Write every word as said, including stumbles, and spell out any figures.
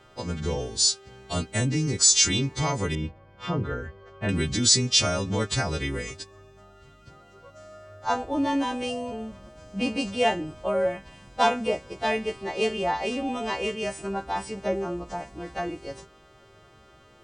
Development Goals on ending extreme poverty, hunger, and reducing child mortality rate. Ang una naming bibigyan or target, i-target na area ay yung mga areas na mataas yung kanilang mortality.